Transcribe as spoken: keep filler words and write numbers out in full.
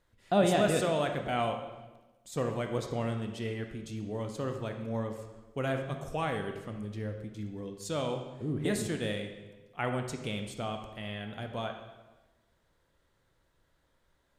Oh it's yeah. It's less so like about sort of like what's going on in the J R P G world. It's sort of like more of what I've acquired from the J R P G world. So Ooh, yesterday I went to GameStop and I bought